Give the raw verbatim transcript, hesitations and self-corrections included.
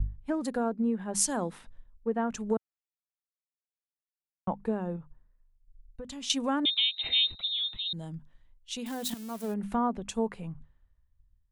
Hildegard knew herself, without a word, not go. But as she ran them, she heard her mother and father talking.